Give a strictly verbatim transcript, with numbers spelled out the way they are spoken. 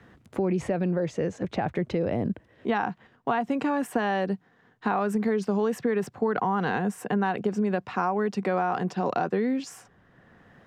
forty-seven verses of chapter two in. Yeah. Well, I think how I said, how I was encouraged, the Holy Spirit is poured on us, and that it gives me the power to go out and tell others.